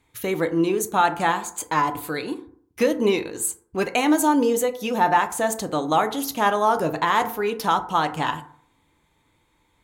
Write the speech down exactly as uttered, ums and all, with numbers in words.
Favorite news podcasts ad-free? Good news! With Amazon Music, you have access to the largest catalog of ad-free top podcasts.